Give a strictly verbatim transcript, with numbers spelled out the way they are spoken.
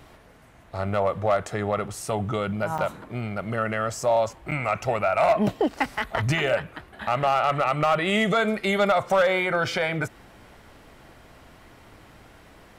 I know it, boy. I tell you what, it was so good, and that's oh. that mm, that marinara sauce. Mm, I tore that up. I did. I'm not. I'm not. I'm not even even afraid or ashamed to.